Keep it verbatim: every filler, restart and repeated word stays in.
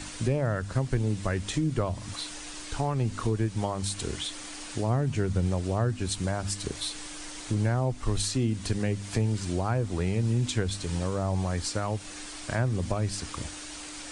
They are accompanied by two dogs, tawny-coated monsters, larger than the largest mastiffs, who now proceed to make things lively and interesting around myself and the bicycle.